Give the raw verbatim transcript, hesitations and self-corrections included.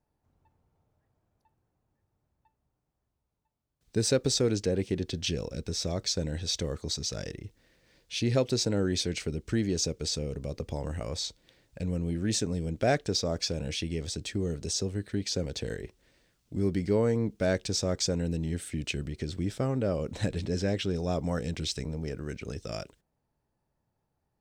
This episode is dedicated to Jill at the Sauk Centre Historical Society. She helped us in our research for the previous episode about the Palmer House, and when we recently went back to Sauk Centre, she gave us a tour of the Silver Creek Cemetery. We will be going back to Sauk Centre in the near future because we found out that it is actually a lot more interesting than we had originally thought.